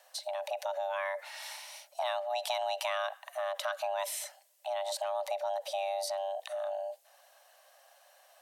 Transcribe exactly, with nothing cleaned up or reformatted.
you know, people who are, you know, week in, week out, uh, talking with, you know, just normal people in the pews and, um,